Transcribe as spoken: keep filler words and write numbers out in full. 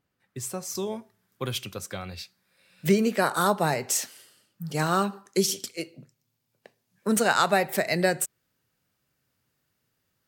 Ist das so oder stimmt das gar nicht? Weniger Arbeit. Ja, ich, unsere Arbeit verändert